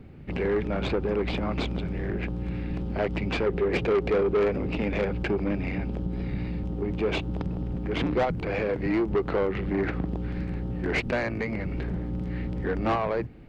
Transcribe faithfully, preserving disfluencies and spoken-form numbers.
And I said, Alex Johnson's in here, acting Secretary of State the other day, and we can't have too many. And we just just got to have you because of your your standing and your knowledge.